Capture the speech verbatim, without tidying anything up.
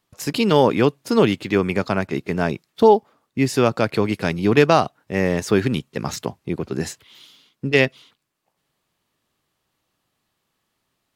次のよっつの力量を磨かなきゃいけないと、ユースワーカー協議会によれば、えー、そういうふうに言ってますということです。で、